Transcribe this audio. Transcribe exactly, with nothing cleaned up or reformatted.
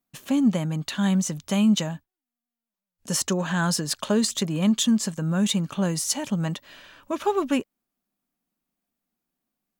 defend them in times of danger. The storehouses close to the entrance of the moat-enclosed settlement were probably